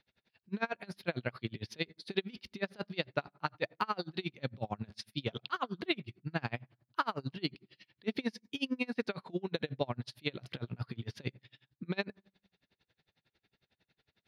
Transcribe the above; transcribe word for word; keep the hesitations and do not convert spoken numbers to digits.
När ens föräldrar skiljer sig så är det viktigast att veta att det aldrig är barnets fel. Aldrig! Nej, aldrig. Det finns ingen situation där det är barnets fel att föräldrarna skiljer sig. Men